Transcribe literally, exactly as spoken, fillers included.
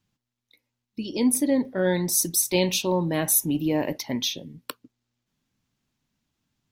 The incident earned substantial mass media attention.